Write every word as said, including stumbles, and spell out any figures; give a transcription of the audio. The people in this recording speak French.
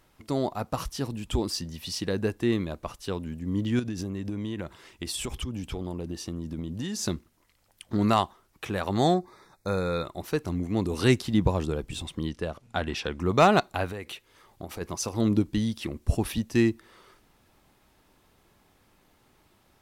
À partir du tournant, c'est difficile à dater, mais à partir du, du milieu des années deux mille et surtout du tournant de la décennie deux mille dix, on a clairement euh, en fait un mouvement de rééquilibrage de la puissance militaire à l'échelle globale, avec en fait un certain nombre de pays qui ont profité